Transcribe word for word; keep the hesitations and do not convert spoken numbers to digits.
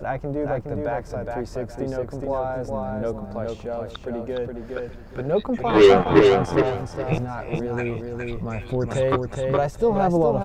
I can do like the backside three sixty, no complies, and no comply shoves, pretty good. But no comply is not really my forte, but I still have a lot of